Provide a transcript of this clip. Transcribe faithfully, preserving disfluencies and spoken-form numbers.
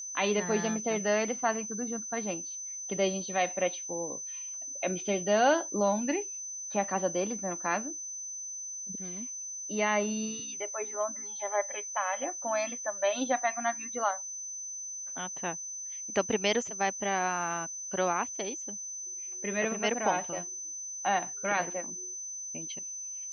Aí depois de Ah, tá. Amsterdã, eles fazem tudo junto com a gente. Que daí a gente vai pra, tipo, Amsterdã, Londres, que é a casa deles, né, no caso. Uhum. E aí, depois de Londres, a gente já vai pra Itália com eles também e já pega o navio de lá. Ah, tá. Então, primeiro você vai pra Croácia, é isso? É Primeiro o eu vou pra primeiro ponto, Croácia. né? É, Primeiro Croácia. ponto. Entendi.